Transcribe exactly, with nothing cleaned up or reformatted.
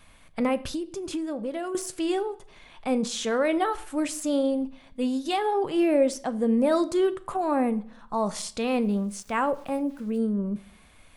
And I peeped into the widow's field, and sure enough were seen the yellow ears of the mildewed corn, all standing stout and green.